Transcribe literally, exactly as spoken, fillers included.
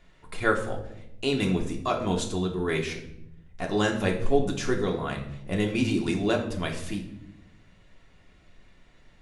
Careful, aiming with the utmost deliberation. At length I pulled the trigger line and immediately leapt to my feet.